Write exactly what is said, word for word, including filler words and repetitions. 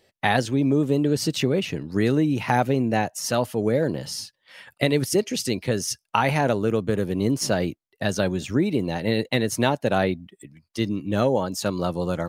as we move into a situation, really having that self-awareness. And it was interesting because I had a little bit of an insight as I was reading that. And, and it's not that I didn't know on some level that our